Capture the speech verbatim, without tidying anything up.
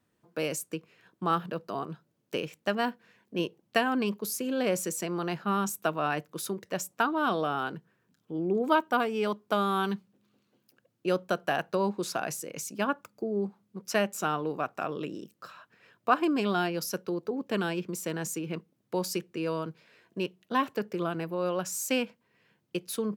nopeasti mahdoton tehtävä. Niin tämä on niin kuin silleen se semmoinen haastavaa, että kun sun pitäisi tavallaan luvata jotain, jotta tämä touhu saisi edes jatkuu, mutta sä et saa luvata liikaa. Pahimmillaan, jos sä tuut uutena ihmisenä siihen positioon, niin lähtötilanne voi olla se, että sun